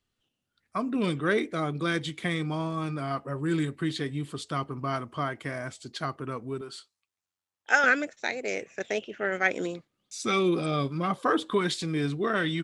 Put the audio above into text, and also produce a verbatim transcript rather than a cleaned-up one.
I'm doing great. I'm glad you came on. Uh, I really appreciate you for stopping by the podcast to chop it up with us. Oh, I'm excited. So thank you for inviting me. So uh, my first question is, where are you